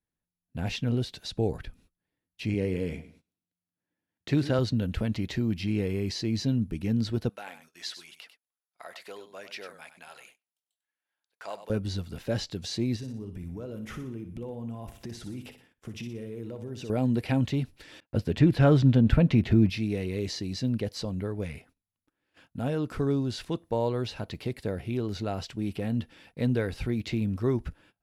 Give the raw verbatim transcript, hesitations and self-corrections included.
Nationalist Sport, G A A. two thousand twenty-two G A A season begins with a bang this week. Article by Ger McNally. The cobwebs of the festive season will be well and truly blown off this week for G A A lovers around the county as the two thousand twenty-two G A A season gets underway. Niall Carew's footballers had to kick their heels last weekend in their three-team group